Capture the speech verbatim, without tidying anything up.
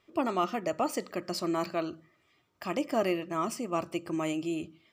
பணமாக டெபாசிட் கட்ட சொன்னார்கள். கடைக்காரரின் ஆசை வார்த்தைக்கு மயங்கி